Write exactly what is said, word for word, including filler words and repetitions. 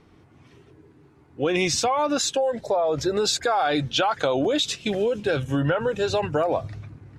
When he saw the storm clouds in the sky, Jaka wished he would have remembered his umbrella.